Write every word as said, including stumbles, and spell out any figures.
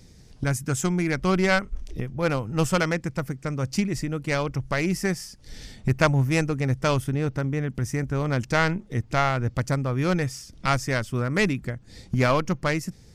La situación migratoria, eh, bueno, no solamente está afectando a Chile, sino que a otros países. Estamos viendo que en Estados Unidos también el presidente Donald Trump está despachando aviones hacia Sudamérica y a otros países.